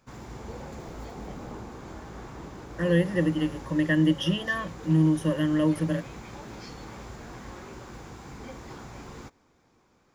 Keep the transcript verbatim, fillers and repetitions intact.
Allora, io ti devo dire che come candeggina non uso, non la uso per